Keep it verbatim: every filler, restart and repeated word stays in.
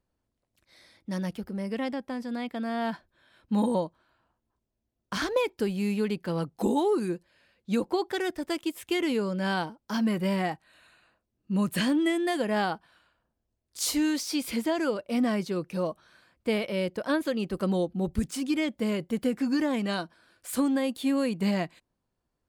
ななきょくめぐらいだったんじゃないかな。もう雨というよりかは豪雨、横から叩きつけるような雨で、もう残念ながら中止せざるを得ない状況で、えーと、アンソニーとかももうブチギレて出てくぐらいな、そんな勢いで